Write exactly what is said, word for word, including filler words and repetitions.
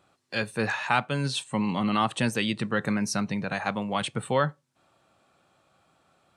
if it happens from on an off chance that YouTube recommends something that I haven't watched before,